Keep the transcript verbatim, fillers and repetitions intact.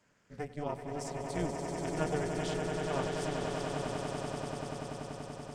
And thank you all for listening to another edition of